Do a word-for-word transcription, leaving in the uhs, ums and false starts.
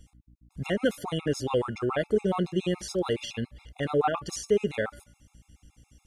Then the flame is lowered directly onto the insulation and allowed to stay there